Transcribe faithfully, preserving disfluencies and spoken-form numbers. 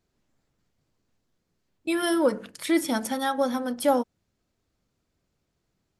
因为我之前参加过他们教。